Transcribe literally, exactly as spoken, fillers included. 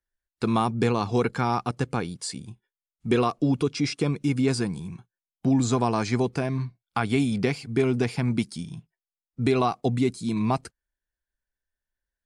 Tma byla horká a tepající. Byla útočištěm i vězením. Pulzovala životem a její dech byl dechem bytí. Byla obětí matky